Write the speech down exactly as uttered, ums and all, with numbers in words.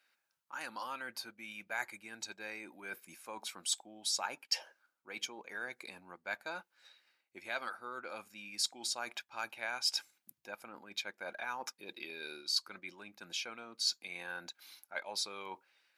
I am honored to be back again today with the folks from School Psyched, Rachel, Eric, and Rebecca. If you haven't heard of the School Psyched podcast, definitely check that out. It is going to be linked in the show notes, and I also